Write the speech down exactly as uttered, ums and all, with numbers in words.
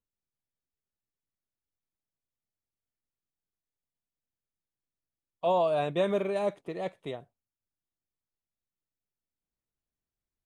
اه يعني بيعمل رياكت رياكت يعني.